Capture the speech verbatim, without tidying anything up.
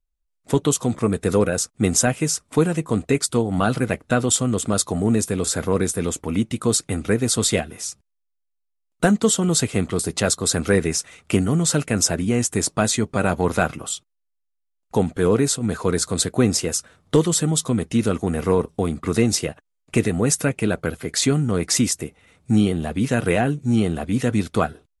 Fotos comprometedoras, mensajes fuera de contexto o mal redactados son los más comunes de los errores de los políticos en redes sociales. Tantos son los ejemplos de chascos en redes que no nos alcanzaría este espacio para abordarlos. Con peores o mejores consecuencias, todos hemos cometido algún error o imprudencia que demuestra que la perfección no existe, ni en la vida real ni en la vida virtual.